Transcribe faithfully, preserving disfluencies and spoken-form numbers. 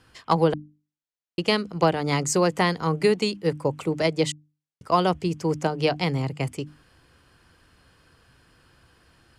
ahol igen, Baranyák Zoltán, a Gödi Ökoklub Egyesület alapító tagja, energetik.